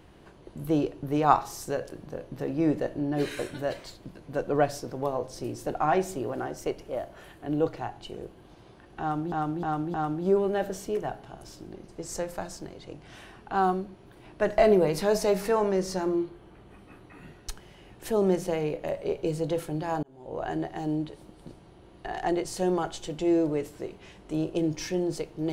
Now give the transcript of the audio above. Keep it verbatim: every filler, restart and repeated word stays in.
the the us, the, the, the you that know that that the rest of the world sees, that I see when I sit here and look at you. Um, um, um, um, you will never see that person. It, it's so fascinating. Um, but anyways, her say film is um, film is a, a is a different animal, and and and it's so much to do with the the intrinsic nature